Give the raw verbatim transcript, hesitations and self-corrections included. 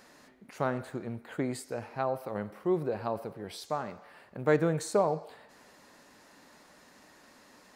trying to increase the health or improve the health of your spine. And by doing so,